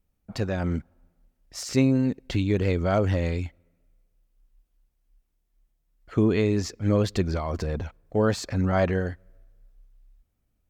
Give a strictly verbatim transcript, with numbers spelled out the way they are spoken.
to them, sing to Yud-Heh-Vav-Heh, who is most exalted, horse and rider,